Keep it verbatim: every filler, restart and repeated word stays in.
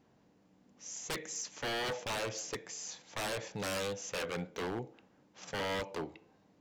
six four five six five nine seven two four two